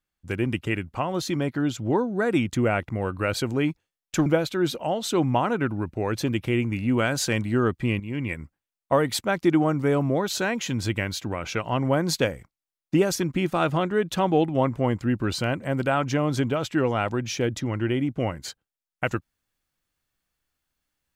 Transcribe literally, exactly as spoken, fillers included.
that indicated policymakers were ready to act more aggressively, to investors also monitored reports indicating the U S and European Union are expected to unveil more sanctions against Russia on Wednesday. The S and P five hundred tumbled one point three percent and the Dow Jones Industrial Average shed two hundred eighty points. After